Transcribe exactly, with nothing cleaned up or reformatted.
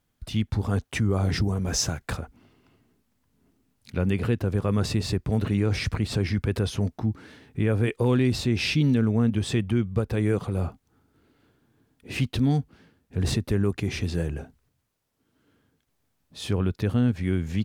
pour un tuage ou un massacre. La négrette avait ramassé ses pondrioches, pris sa jupette à son cou et avait holé ses chines loin de ces deux batailleurs-là. Vitement, elle s'était loquée chez elle. Sur le terrain, vieux Vic